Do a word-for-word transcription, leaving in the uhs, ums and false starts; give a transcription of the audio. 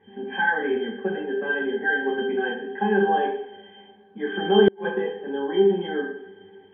this entirety and you're putting this on and you're hearing Wouldn't It Be Nice, it's kind of like you're familiar with it, and the reason you're